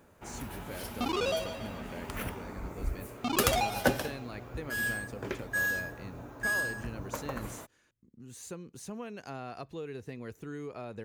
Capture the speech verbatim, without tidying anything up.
super fast dunk, no effect, like on those bands. Uh, but then like they might be trying to overtook all that in college and ever since. Some someone uh, uploaded a thing where through uh, their